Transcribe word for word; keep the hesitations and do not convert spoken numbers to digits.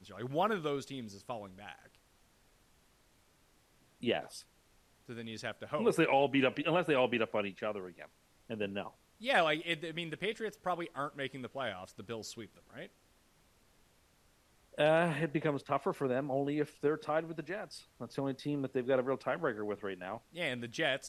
Like one of those teams is falling back. Yes. So then you just have to hope. Unless they all beat up, unless they all beat up on each other again, and then no. Yeah, like it, I mean, the Patriots probably aren't making the playoffs. The Bills sweep them, right? Uh, it becomes tougher for them only if they're tied with the Jets. That's the only team that they've got a real tiebreaker with right now. Yeah, and the Jets